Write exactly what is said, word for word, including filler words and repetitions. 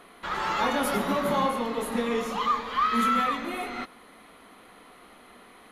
I just proposed on the stage. Would you marry me?